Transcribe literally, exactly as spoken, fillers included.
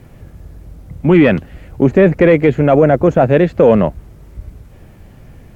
Muy bien. ¿Usted cree que es una buena cosa hacer esto o no?